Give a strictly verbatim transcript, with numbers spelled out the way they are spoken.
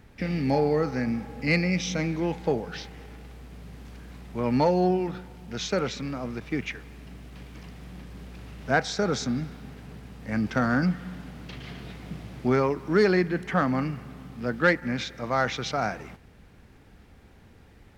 more than any single force will mold the citizen of the future. That citizen, in turn, will really determine the greatness of our society.